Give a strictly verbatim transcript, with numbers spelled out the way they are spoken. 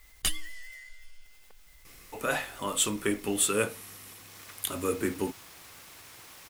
Like some people say. I've heard people